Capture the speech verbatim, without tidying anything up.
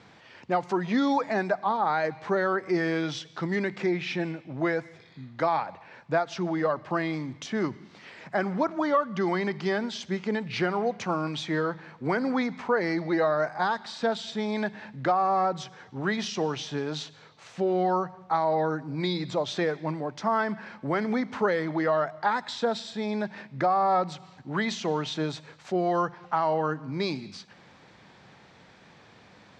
Now, for you and I, prayer is communication with God. That's who we are praying to. And what we are doing, again, speaking in general terms here, when we pray, we are accessing God's resources for our needs. I'll say it one more time. When we pray, we are accessing God's resources for our needs.